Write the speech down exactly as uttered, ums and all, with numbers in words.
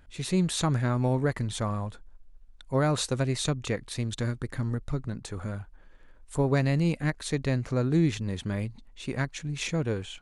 She seems somehow more reconciled, or else the very subject seems to have become repugnant to her, for when any accidental allusion is made, she actually shudders.